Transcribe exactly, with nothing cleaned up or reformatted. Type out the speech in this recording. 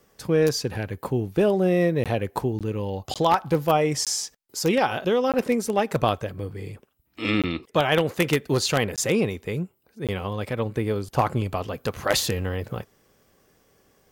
twist. It had a cool villain. It had a cool little plot device. So yeah, there are a lot of things to like about that movie. Mm. But I don't think it was trying to say anything. You know, like I don't think it was talking about like depression or anything like that.